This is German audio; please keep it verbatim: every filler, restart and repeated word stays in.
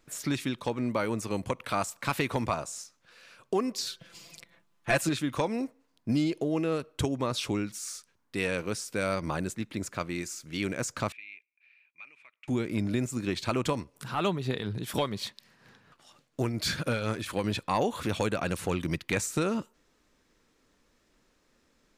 Herzlich willkommen bei unserem Podcast Kaffeekompass. Und herzlich willkommen, nie ohne Thomas Schulz, der Röster meines Lieblingskaffees W und S Kaffee Manufaktur in Linsengericht. Hallo Tom. Hallo Michael, ich freue mich. Und äh, ich freue mich auch, wir heute eine Folge mit Gäste.